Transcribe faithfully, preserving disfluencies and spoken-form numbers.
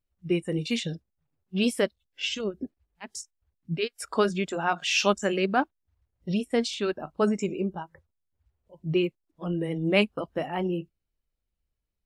nutrition. Research showed that dates caused you to have shorter labor. Research showed a positive impact of dates on the length of the early